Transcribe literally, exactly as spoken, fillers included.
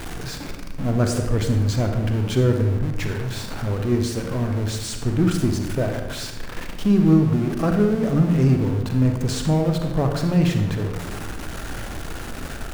Unless the person has happened to observe in pictures how it is that artists produce these effects, he will be utterly unable to make the smallest approximation to it.